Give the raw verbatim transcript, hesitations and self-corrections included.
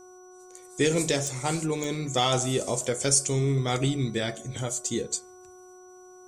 Während der Verhandlungen war sie auf der Festung Marienberg inhaftiert.